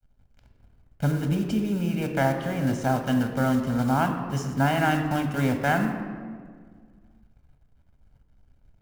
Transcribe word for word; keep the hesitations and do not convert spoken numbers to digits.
From the B T V Media Factory in the south end of Burlington, Vermont, this is ninety-nine point three F M.